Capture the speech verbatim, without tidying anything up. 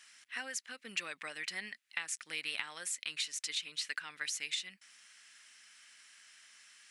"How is Popenjoy, Brotherton?" asked Lady Alice, anxious to change the conversation.